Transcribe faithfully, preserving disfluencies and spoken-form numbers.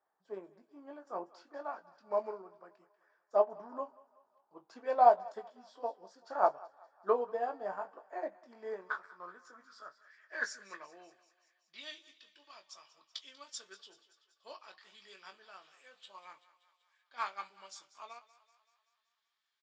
tsweng di kenyeletsa ho thibela ditimamollo dibakeng tsa bodulo, ho thibela dithekiso ho setjhaba le ho beha mehato e tiileng kgahlanong le tshebedisano e seng molaong. Di e totobatsa ho kenngwa tshebetsong ho atlehileng ha melao e tshwarang ka hara bomasepala